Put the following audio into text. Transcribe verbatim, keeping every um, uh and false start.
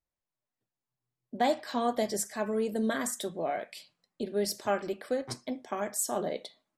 They called their discovery the masterwork. It was part liquid and part solid.